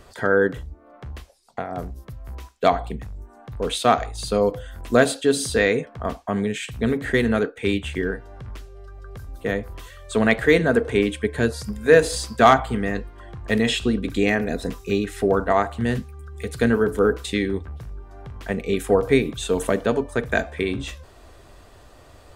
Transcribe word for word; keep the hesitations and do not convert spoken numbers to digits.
card um, document or size. So let's just say uh, I'm going to going to create another page here. Okay, so when I create another page, because this document initially began as an A four document, it's going to revert to an A four page. So if I double click that page,